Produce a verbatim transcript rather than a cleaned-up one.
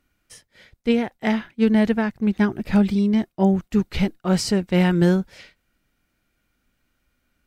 Det er jo Nattevagt. Mit navn er Karoline, og du kan også være med